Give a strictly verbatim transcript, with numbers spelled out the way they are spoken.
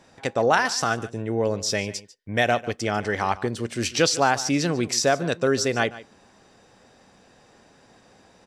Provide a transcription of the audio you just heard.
at the last time that the New Orleans Saints met up with DeAndre Hopkins, which was just last season, week seven, the Thursday night